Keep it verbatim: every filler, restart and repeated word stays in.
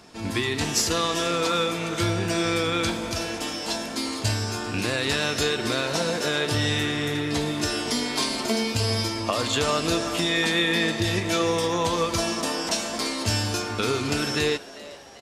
Bir insan ömrünü neye vermeli? Harcanıp gidiyor ömürde.